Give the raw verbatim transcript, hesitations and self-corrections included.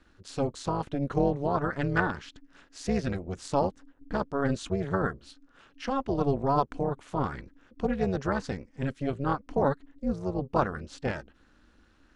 Soak soft in cold water and mashed. Season it with salt, pepper, and sweet herbs. Chop a little raw pork fine. Put it in the dressing, and if you have not pork, use a little butter instead.